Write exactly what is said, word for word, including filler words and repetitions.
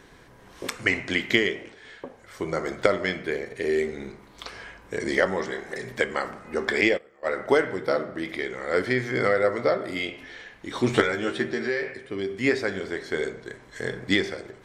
me impliqué fundamentalmente en, eh, digamos, en, en tema, yo creía renovar el cuerpo y tal, vi que no era difícil, no era tal, y, y justo en el año ochenta y tres estuve diez años de excedente, ¿eh? diez años.